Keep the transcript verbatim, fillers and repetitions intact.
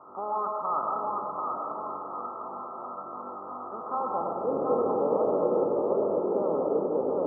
four times. Because of the